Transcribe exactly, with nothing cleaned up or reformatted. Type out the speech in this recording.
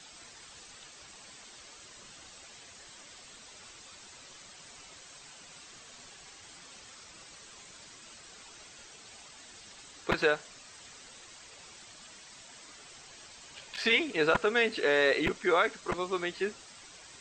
Pois é. Sim, exatamente. É, e o pior é que provavelmente